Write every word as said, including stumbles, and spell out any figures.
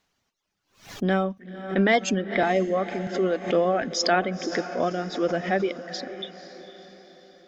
No, imagine a guy walking through that door and starting to give orders with a heavy accent.